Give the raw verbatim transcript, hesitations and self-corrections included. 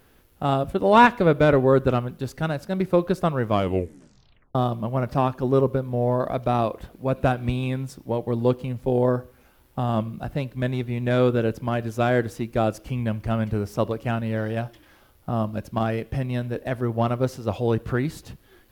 Uh, for the lack of a better word, that I'm just kind of, it's going to be focused on revival. Um, I want to talk a little bit more about what that means, what we're looking for. Um, I think many of you know that it's my desire to see God's kingdom come into the Sublette County area. Um, it's my opinion that every one of us is a holy priest.